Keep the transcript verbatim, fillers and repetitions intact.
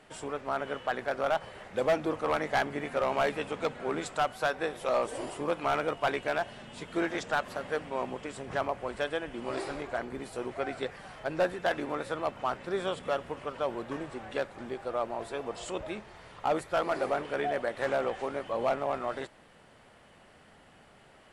સુરત મહાનગરપાલિકા દ્વારા દબાણ દૂર કરવાની કામગીરી કરવામાં આવી છે। જો કે પોલીસ સ્ટાફ સાથે સુરત મહાનગરપાલિકાના સિક્યુરિટી સ્ટાફ સાથે મોટી સંખ્યામાં પહોંચ્યા છે અને ડિમોલેશનની કામગીરી શરૂ કરી છે। અંદાજિત આ ડિમોલેશનમાં પાંત્રીસો સ્ક્વેર ફૂટ કરતાં વધુની જગ્યા ખુલ્લી કરવામાં આવશે। વર્ષોથી આ વિસ્તારમાં દબાણ કરીને બેઠેલા લોકોને અવારનવાર નોટિસ